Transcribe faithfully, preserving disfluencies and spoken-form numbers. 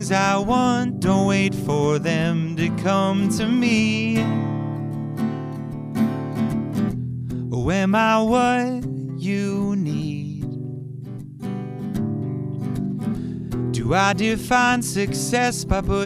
I want, don't wait for them to come to me. Oh, am I what you need? Do I define success by putting